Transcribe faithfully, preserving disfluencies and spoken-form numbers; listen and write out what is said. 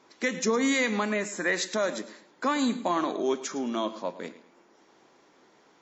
કે જોઈએ મને શ્રેષ્ઠ જ કંઈ પણ ઓછું ન ખપે.